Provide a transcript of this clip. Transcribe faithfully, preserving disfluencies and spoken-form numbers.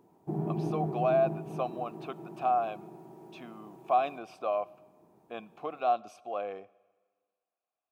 I'm so glad that someone took the time to find this stuff and put it on display